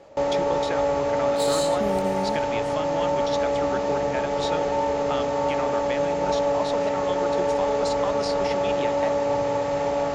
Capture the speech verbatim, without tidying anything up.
Two books out, working on a third one. It's going to be a fun one. We just got through recording that episode. Um, get on our mailing list. Also head on over to follow us on the social media at